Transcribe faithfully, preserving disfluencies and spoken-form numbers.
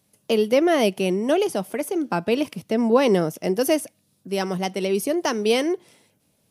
el tema de que no les ofrecen papeles que estén buenos. Entonces, digamos, la televisión también